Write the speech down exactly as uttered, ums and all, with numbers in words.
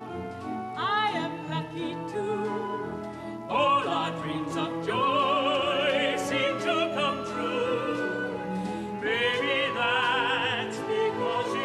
I am lucky too. All our dreams of joy seem to come true. Baby, that's because